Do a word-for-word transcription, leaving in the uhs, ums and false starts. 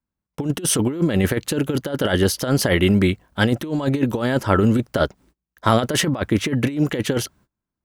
पूण त्यो सगळ्यो मॅन्युफॅक्चर करतात राजस्थान सायडीनबी आनी त्यो मागीर गोंयांत हाडून विकतात. हांगा तशे बाकीचे ड्रीम कॅचर्स